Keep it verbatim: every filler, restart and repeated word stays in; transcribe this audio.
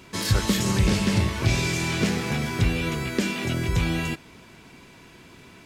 Touching me.